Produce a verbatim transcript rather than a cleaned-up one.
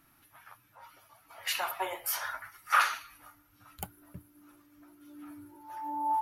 Ich schlaf mal jetzt.